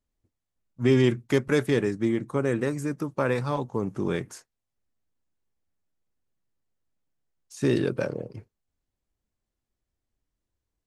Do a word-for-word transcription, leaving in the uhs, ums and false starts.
Vivir, ¿qué prefieres? ¿Vivir con el ex de tu pareja o con tu ex? Sí, yo también.